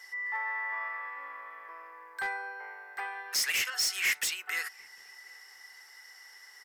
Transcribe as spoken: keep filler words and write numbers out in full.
Slyšel jsi již příběh